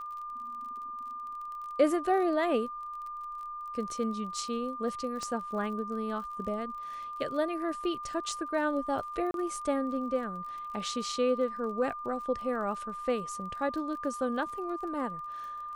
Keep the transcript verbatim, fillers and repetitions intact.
Is it very late? Continued she, lifting herself languidly off the bed, yet letting her feet touch the ground without fairly standing down, as she shaded her wet ruffled hair off her face and tried to look as though nothing were the matter.